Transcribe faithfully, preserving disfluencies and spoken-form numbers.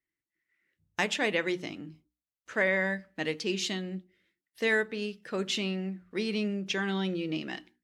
I tried everything: prayer, meditation, therapy, coaching, reading, journaling, you name it.